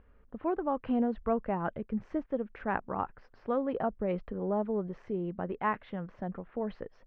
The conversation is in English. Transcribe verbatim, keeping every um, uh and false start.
Before the volcanoes broke out, it consisted of trap rocks, slowly upraised to the level of the sea by the action of the central forces.